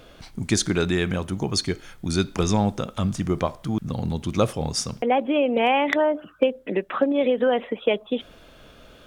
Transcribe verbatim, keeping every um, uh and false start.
Qu'est-ce que l'A D M R tout court? Parce que vous êtes présente un petit peu partout dans, dans toute la France. L'A D M R, c'est le premier réseau associatif